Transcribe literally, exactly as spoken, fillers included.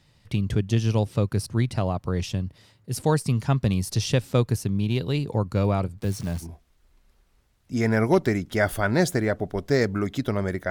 to a digital-focused retail operation is forcing companies to shift focus immediately or go out of business. Η ενεργότερη και αφανέστερη από ποτέ εμπλοκή των Αμερικανών